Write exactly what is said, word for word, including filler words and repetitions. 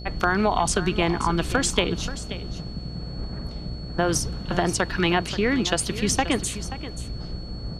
Burn will also begin on the first stage. Those events are coming up here in just a few seconds.